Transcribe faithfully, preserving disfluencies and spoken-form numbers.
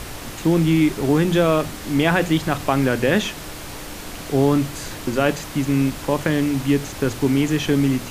flohen die Rohingya mehrheitlich nach Bangladesch und seit diesen Vorfällen wird das burmesische Militär